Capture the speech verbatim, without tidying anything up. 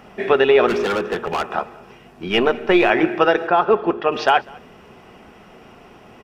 அழிப்பதிலே அவன் செலவழித்திருக்க மாட்டான். இனத்தை அழிப்பதற்காக குற்றம் சாட்டு